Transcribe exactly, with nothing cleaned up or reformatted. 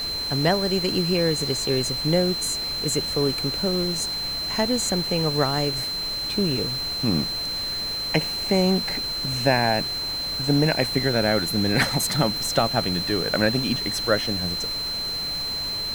a melody that you hear? Is it a series of notes? Is it fully composed? How does something arrive to you? Hmm. I think that the minute I figure that out is the minute I'll stop stop having to do it. I mean, I think each expression has its